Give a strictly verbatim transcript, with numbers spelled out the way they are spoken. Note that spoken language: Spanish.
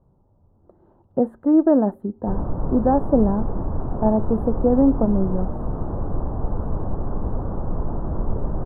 Escribe la cita y dásela para que se queden con ellos.